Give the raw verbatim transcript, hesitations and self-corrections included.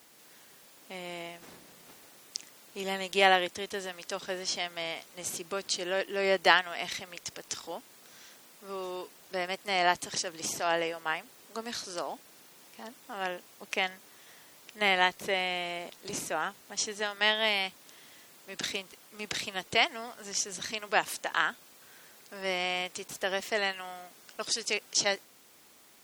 אילן הגיע לריטריט הזה מתוך איזה שהם נסיבות שלא לא ידענו איך הם התפתחו, והוא באמת נאלץ עכשיו לנסוע ליומיים. הוא גם יחזור, כן? אבל הוא כן נאלץ אה, לנסוע. מה שזה אומר אה, מבחינ... מבחינתנו זה שזכינו בהפתעה, ותצטרף אלינו, לא חושבת ש... ש...